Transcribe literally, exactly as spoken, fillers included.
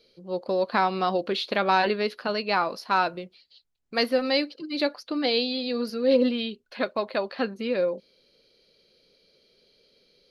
Vou colocar uma roupa de trabalho e vai ficar legal, sabe? Mas eu meio que também já acostumei e uso ele pra qualquer ocasião.